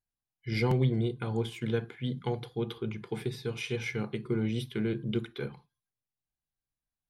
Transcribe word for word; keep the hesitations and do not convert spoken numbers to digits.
Jean Ouimet a reçu l'appui entre autres du professeur chercheur écologiste le Dr.